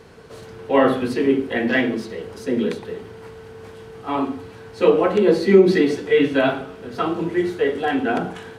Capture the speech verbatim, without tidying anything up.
or a specific entangled state, singlet state. Um, so what he assumes is, is uh, some complete state lambda